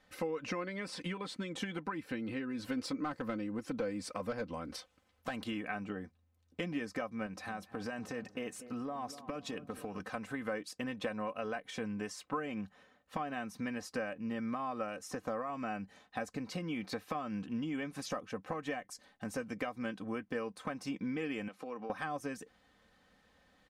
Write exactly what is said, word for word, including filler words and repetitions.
For joining us, you're listening to The Briefing. Here is Vincent McAvenny with the day's other headlines. Thank you, Andrew. India's government has presented its last budget before the country votes in a general election this spring. Finance Minister Nirmala Sitharaman has continued to fund new infrastructure projects and said the government would build twenty million affordable houses